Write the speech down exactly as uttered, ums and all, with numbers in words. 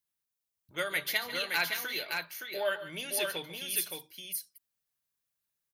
Vermicelli a trio, or musical musical piece